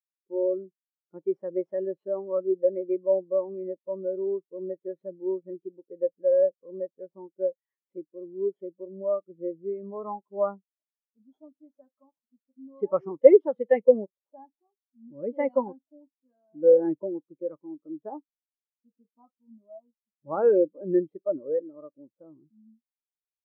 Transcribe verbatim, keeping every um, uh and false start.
Paul, quand il savait sa leçon, on lui donnait des bonbons, une pomme rouge pour mettre sur sa bouche, un petit bouquet de fleurs pour mettre sur son cœur. C'est pour vous, c'est pour moi que Jésus est mort en croix. Et vous chantez ça quand? C'est pas chanté, ça, c'est un conte. C'est un conte? Oui, c'est un conte. Un conte, euh... ben, un conte que tu racontes comme ça. C'est pas pour Noël. Ouais, euh, même c'est pas Noël, on raconte ça. Hein. Mm.